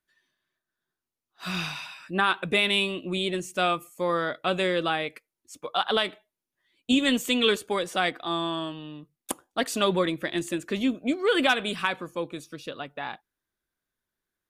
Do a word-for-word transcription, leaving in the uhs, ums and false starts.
not banning weed and stuff for other like sp- like even singular sports like um like snowboarding, for instance, because you you really got to be hyper focused for shit like that.